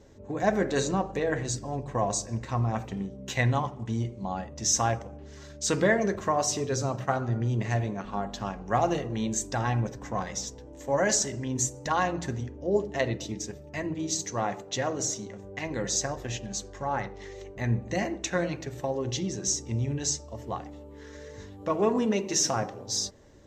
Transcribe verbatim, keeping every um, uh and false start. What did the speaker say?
Whoever does not bear his own cross and come after me cannot be my disciple. So bearing the cross here does not primarily mean having a hard time. Rather, it means dying with Christ. For us, it means dying to the old attitudes of envy, strife, jealousy, of anger, selfishness, pride, and then turning to follow Jesus in newness of life. But when we make disciples,